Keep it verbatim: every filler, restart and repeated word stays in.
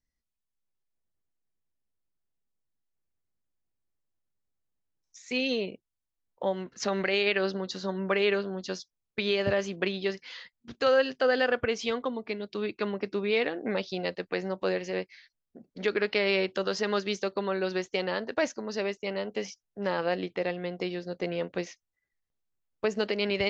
Sí, hom- sombreros, muchos sombreros, muchas piedras y brillos, todo el- toda la represión como que no tuvi- como que tuvieron, imagínate, pues no poderse, yo creo que todos hemos visto cómo los vestían antes, pues cómo se vestían antes, nada, literalmente ellos no tenían pues, pues no tenían